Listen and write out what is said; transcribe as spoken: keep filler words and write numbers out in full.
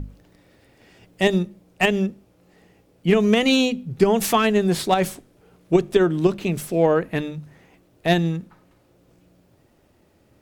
And, and you know, many don't find in this life what they're looking for, and, and